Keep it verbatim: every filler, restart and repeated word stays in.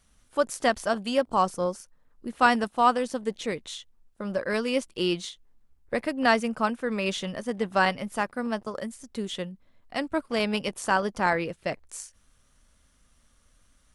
footsteps of the apostles, we find the fathers of the Church, from the earliest age, recognizing confirmation as a divine and sacramental institution and proclaiming its salutary effects.